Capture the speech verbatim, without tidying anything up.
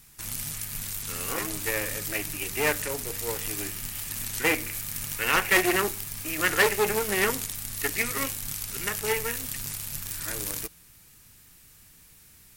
Oh. And uh, it might be a day or two before she was big. And I'll tell you now, he went right away doing now. The bugle, and that's where he went. I wonder.